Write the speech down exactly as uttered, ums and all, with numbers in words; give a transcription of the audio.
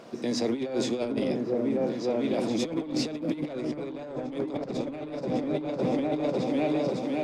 en servir a la ciudadanía. La función policial implica dejar de lado momentos personales, personales, personales, personales.